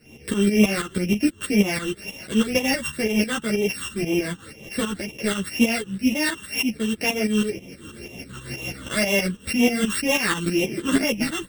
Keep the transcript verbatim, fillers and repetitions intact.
primato di tutti noi non deve essere negato a nessuno, solo perché non si è diversi per credere eh, più non si apre, non è